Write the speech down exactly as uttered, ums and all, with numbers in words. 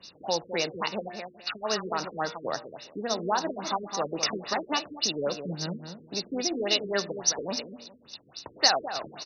whole free and pet hair, how is it on smart floor? You're going to love it on hard floor because right next to you, mm-hmm. you see the unit you're resting. So,